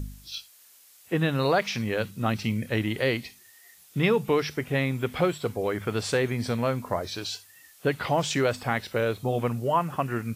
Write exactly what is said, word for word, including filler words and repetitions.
In an election year, nineteen eighty-eight, Neil Bush became the poster boy for the savings and loan crisis that cost U S taxpayers more than one hundred